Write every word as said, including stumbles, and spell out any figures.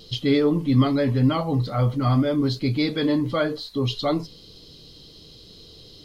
Entstehung, die mangelnde Nahrungsaufnahme muss gegebenenfalls durch Zwangs